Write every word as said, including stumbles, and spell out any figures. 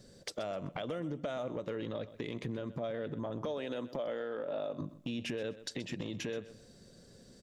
um, I learned about, whether, you know, like the Incan Empire, the Mongolian Empire, um, Egypt, ancient Egypt,